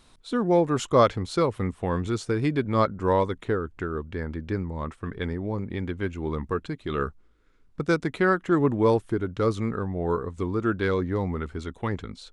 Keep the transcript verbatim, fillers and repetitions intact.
Sir Walter Scott himself informs us that he did not draw the character of Dandy Dinmont from any one individual in particular, but that the character would well fit a dozen or more of the Lidderdale yeomen of his acquaintance.